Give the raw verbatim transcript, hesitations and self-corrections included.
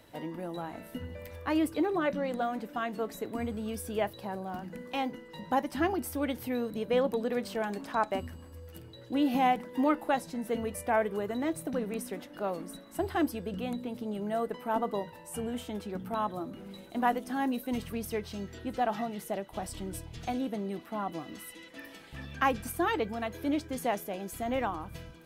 in real life. I used interlibrary loan to find books that weren't in the U C F catalog. And by the time we'd sorted through the available literature on the topic, we had more questions than we'd started with, and that's the way research goes. Sometimes you begin thinking you know the probable solution to your problem, and by the time you finished researching, you've got a whole new set of questions and even new problems. I decided when I'd finished this essay and sent it off